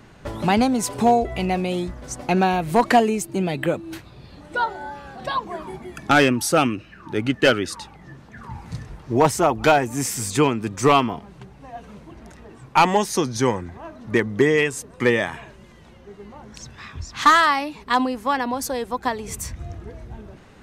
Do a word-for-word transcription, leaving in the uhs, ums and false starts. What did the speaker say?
My name is Paul and I'm a, I'm a vocalist in my group. I am Sam, the guitarist. What's up guys, this is John, the drummer. I'm also John, the bass player. Hi, I'm Yvonne, I'm also a vocalist.